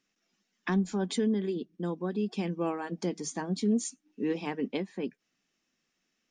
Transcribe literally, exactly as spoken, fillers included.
Unfortunately, nobody can warrant that the sanctions will have an effect.